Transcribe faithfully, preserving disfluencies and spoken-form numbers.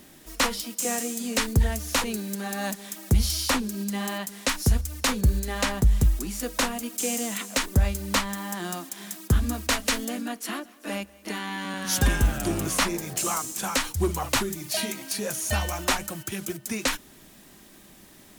다시 가리운 학생마 Mishina, Sabrina. We about to get it hot right now. I'm about to lay my top back down. Speeding through the city, drop top with my pretty chick. Just how I like 'em, pimpin' thick.